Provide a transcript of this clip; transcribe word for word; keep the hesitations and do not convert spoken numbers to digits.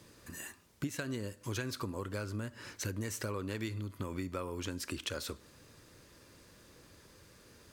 Písanie o ženskom orgazme sa dnes stalo nevyhnutnou výbavou ženských časov.